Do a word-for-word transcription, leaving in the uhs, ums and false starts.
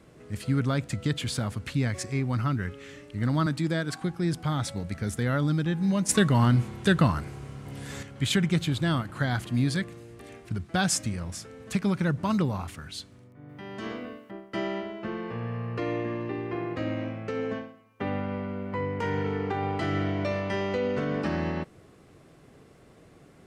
If you would like to get yourself a P X A one hundred, you're going to want to do that as quickly as possible because they are limited, and once they're gone, they're gone. Be sure to get yours now at Craft Music. For the best deals, take a look at our bundle offers.